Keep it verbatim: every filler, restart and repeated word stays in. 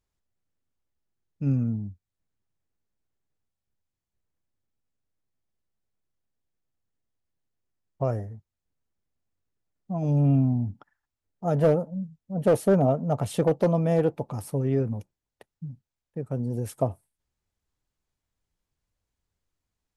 うん。はい。うん。あ、じゃあ、じゃあそういうのは、なんか仕事のメールとかそういうのっていう感じですか？